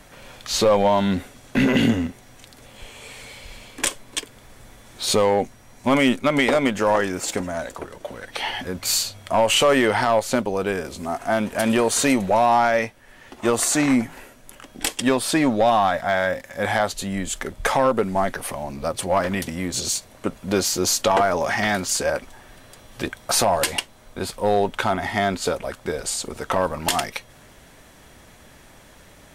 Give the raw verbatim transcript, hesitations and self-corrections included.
So um so let me let me let me draw you the schematic real quick. It's I'll show you how simple it is, and I, and, and you'll see why you'll see you'll see why I, it has to use a carbon microphone. That's why I need to use this this, this style of handset. The, sorry, this old kind of handset like this with a carbon mic.